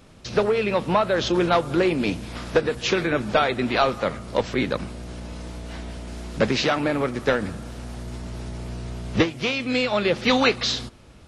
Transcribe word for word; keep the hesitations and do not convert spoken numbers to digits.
The wailing of mothers who will now blame me that their children have died in the altar of freedom. But these young men were determined. They gave me only a few weeks